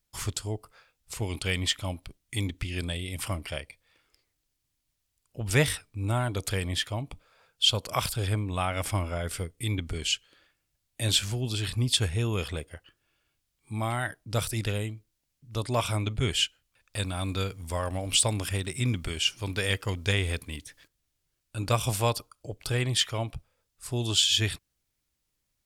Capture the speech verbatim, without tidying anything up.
vertrok voor een trainingskamp in de Pyreneeën in Frankrijk. Op weg naar dat trainingskamp zat achter hem Lara van Ruiven in de bus. En ze voelde zich niet zo heel erg lekker. Maar, dacht iedereen, dat lag aan de bus. En aan de warme omstandigheden in de bus, want de airco deed het niet. Een dag of wat op trainingskamp voelde ze zich